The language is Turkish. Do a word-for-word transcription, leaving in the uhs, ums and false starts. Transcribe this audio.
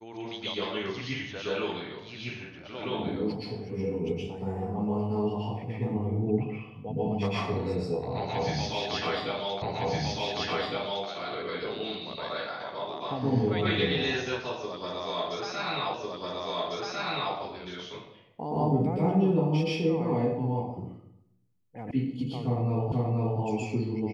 Yoğurt bir yanıyor, bir güzel oluyor, bir güzel oluyor. Çok güzel oluyor yani. Maydanozda hafif yanan yoğurt, bambaşka bir lezzet. Hafif salçayla, hafif salçayla, malçayla böyle on numara yani valla. Böyle bir lezzet hazırlarız abi. Sen ne hazırlarız abi? Sen ne yapalım diyorsun? Abi bence de ama şey gayet makul. Yani bir iki karnal, karnal, havuç sucuğu